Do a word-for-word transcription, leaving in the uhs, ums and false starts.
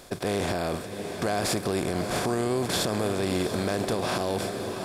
They have drastically improved some of the mental health